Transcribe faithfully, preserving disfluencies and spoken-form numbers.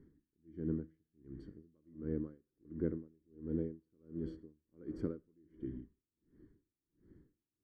vyženeme všechny Němce, zbavíme je majetku, germanizujeme nejen celé město, ale i celé Podještědí.